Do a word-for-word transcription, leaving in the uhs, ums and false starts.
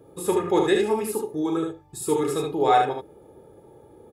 sobre o poder de Homi Sukuna e sobre o santuário.